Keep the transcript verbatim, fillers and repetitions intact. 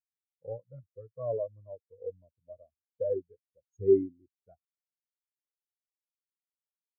Och därför talar man alltså om att vara täydessä seilissä.